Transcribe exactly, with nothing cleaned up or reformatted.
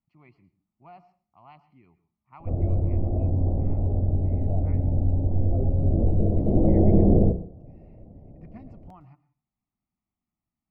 situation. Wes, I'll ask you, how would you have handled this?